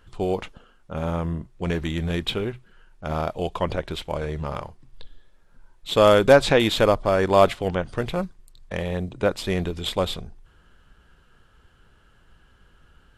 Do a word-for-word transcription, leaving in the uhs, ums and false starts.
port um, whenever you need to, uh, or contact us by email. So that's how you set up a large format printer, and that's the end of this lesson.